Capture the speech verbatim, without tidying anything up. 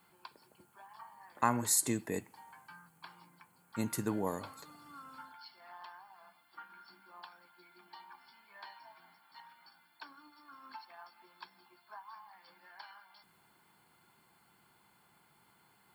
I was stupid into the world.